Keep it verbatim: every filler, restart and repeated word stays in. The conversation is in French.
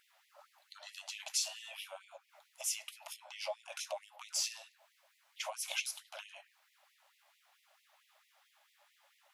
donner des directives, euh, essayer de comprendre les gens, être dans l'empathie. Tu vois, c'est quelque chose qui me plairait.